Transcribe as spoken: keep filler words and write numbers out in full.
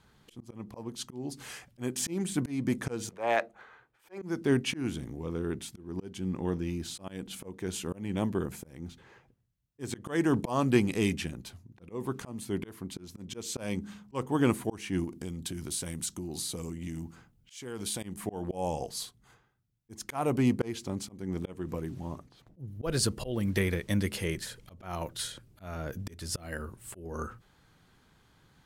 and in public schools. And it seems to be because that thing that they're choosing, whether it's the religion or the science focus or any number of things, is a greater bonding agent that overcomes their differences than just saying, look, we're going to force you into the same schools so you share the same four walls. It's got to be based on something that everybody wants. What does the polling data indicate about uh, the desire for